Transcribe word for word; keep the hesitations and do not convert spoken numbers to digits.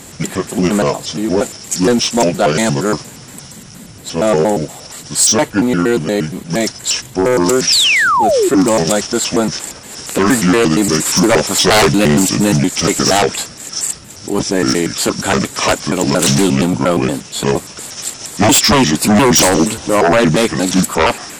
perfectly healthy with then small diameter. So the second year they make spurs with fruit on like this one. Third year they make fruit off the side limbs and then you take it out with a, a some kind of cut that'll let a new limb grow in. So these trees are three years old. They're already making a good crop.